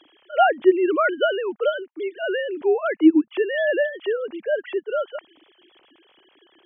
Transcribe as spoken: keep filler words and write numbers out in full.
राज्य निर्माण झाले उपरांत निघाले गुवाहाटी उच्च न्यायालयाचे अधिकार क्षेत्र असा